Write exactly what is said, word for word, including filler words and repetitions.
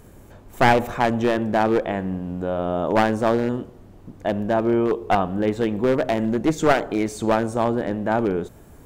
five hundred M W and uh, one thousand M W um, laser engraver, and this one is one thousand M W.